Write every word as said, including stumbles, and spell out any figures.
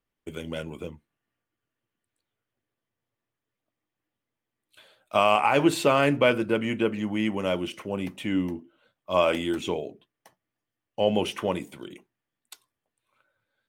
Anything man with him. Uh, I was signed by the W W E when I was twenty-two uh, years old, almost twenty-three.